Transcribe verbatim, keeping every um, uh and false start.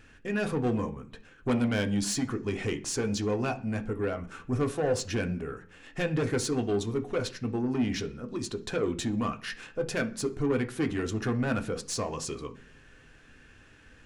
Ineffable moment, when the man you secretly hate sends you a Latin epigram with a false gender, hendecasyllables with a questionable elision, at least a toe too much, attempts at poetic figures which are manifest solecism.